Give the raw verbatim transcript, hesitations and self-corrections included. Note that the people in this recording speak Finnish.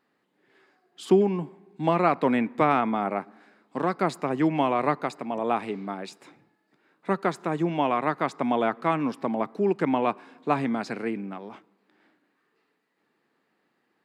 Sun maratonin päämäärä on rakastaa Jumalaa rakastamalla lähimmäistä. Rakastaa Jumalaa rakastamalla ja kannustamalla, kulkemalla lähimmäisen rinnalla.